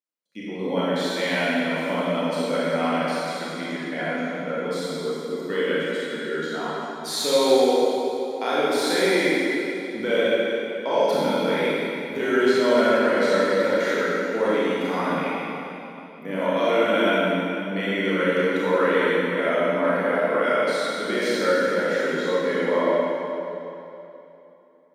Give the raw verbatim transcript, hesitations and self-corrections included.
people who understand, you know, fundamentals of economics and strategic management that listen with with great interest for years now. So, I would say that ultimately, there is no enterprise architecture for the economy, you know, other than maybe the regulatory, uh, market apparatus. The basic architecture is, okay, well